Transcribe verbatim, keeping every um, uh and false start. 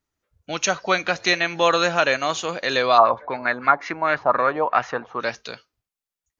Muchas cuencas tienen bordes arenosos elevados, con el máximo desarrollo hacia el sureste.